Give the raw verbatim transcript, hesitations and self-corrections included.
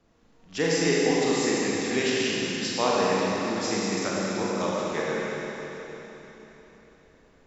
Jesse also said that his relationship with his father had improved since they started to work out together.